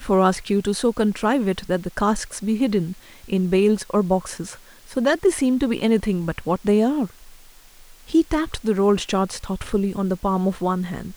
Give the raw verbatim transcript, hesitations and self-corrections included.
for ask you to so contrive it that the casks be hidden in bales or boxes, so that they seem to be anything but what they are." He tapped the rolled charts thoughtfully on the palm of one hand.